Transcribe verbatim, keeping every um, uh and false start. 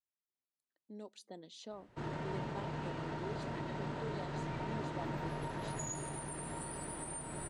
No obstant això, l'impacte de l'indústria petroliera no es va reduir.